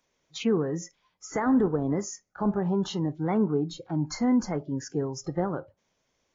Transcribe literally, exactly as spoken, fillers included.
Chewers, sound awareness, comprehension of language and turn-taking skills develop.